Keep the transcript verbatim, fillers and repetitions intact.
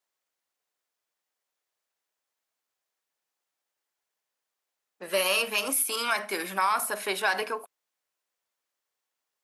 Vem, vem sim, Matheus. Nossa, a feijoada que eu